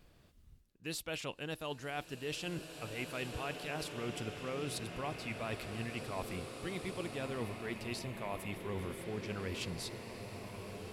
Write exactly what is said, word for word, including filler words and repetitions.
This special N F L Draft edition of Hey Fightin' Podcast, Road to the Pros, is brought to you by Community Coffee, bringing people together over great tasting coffee for over four generations.